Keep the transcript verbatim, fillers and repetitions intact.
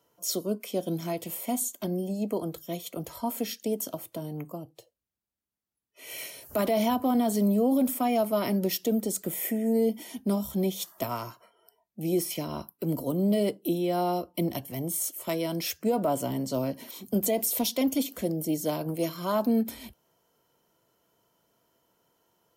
zurückkehren, halte fest an Liebe und Recht und hoffe stets auf deinen Gott. Bei der Herborner Seniorenfeier war ein bestimmtes Gefühl noch nicht da, wie es ja im Grunde eher in Adventsfeiern spürbar sein soll. Und selbstverständlich können Sie sagen, wir haben